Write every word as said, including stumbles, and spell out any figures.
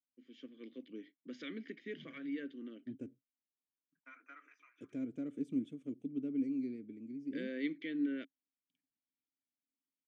في الشفق القطبي، بس عملت كثير فعاليات هناك. أنت تعرف اسم تعرف تعرف اسم الشفق القطبي ده بالإنجل... بالإنجليزي إيه؟ آه يمكن